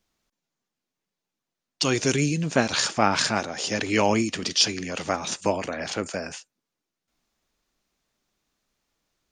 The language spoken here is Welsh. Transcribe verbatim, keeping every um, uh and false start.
Doedd yr un ferch fach arall erioed wedi treulio'r fath fore rhyfedd.